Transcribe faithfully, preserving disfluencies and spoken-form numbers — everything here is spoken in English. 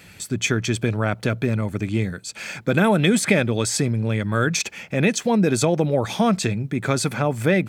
the church has been wrapped up in over the years. But now a new scandal has seemingly emerged, and it's one that is all the more haunting because of how vague